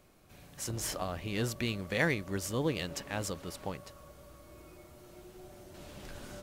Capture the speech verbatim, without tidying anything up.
since uh, he is being very resilient as of this point.